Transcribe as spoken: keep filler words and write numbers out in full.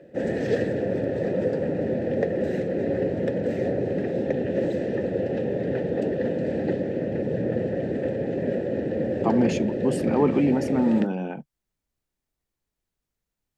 طب ماشي، بص الأول قول لي مثلا